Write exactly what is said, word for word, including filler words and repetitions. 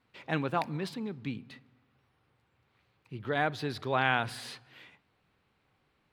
And without missing a beat, he grabs his glass